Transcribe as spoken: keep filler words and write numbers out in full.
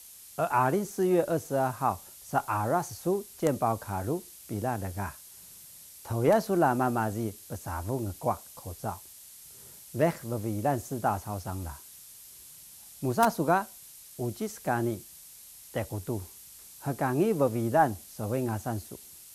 而阿历四月二十二号是阿拉斯苏健保卡路比拉的个，头一数拉妈妈是不啥物的挂口罩，weg不为难四大超商啦。穆萨苏个五 G 斯干尼，带古度，和讲伊不为难所谓阿三数。